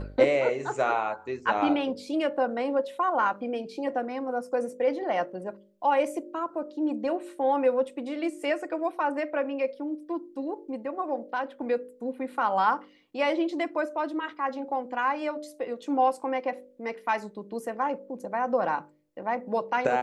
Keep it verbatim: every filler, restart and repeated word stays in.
É, exato, A exato. pimentinha também, vou te falar, a pimentinha também é uma das coisas prediletas. Eu- Ó, esse papo aqui me deu fome, eu vou te pedir licença que eu vou fazer para mim aqui um tutu, me deu uma vontade de comer tutu, fui falar, e aí a gente depois pode marcar de encontrar e eu te, eu te mostro como é que, é, como é que faz o tutu, você vai, putz, você vai adorar, você vai botar em